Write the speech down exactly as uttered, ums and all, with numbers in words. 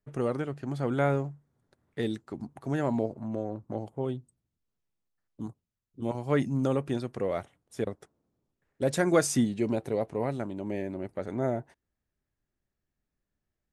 probar de lo que hemos hablado. El, ¿cómo, cómo se llama? Mo, mo- mojojoy. Mo- Mojojoy no lo pienso probar, ¿cierto? La changua sí, yo me atrevo a probarla, a mí no me, no me pasa nada.